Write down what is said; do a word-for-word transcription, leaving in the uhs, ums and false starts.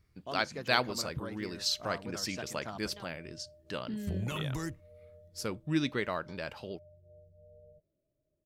I, that was like really here, striking uh, to see just like topic. This planet is done mm. for. Number yeah. So really great art in that whole